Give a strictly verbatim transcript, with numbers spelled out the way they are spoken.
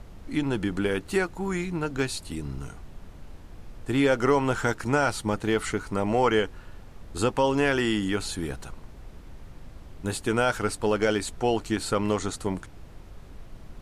и на библиотеку, и на гостиную. Три огромных окна, смотревших на море, заполняли ее светом. На стенах располагались полки со множеством книг.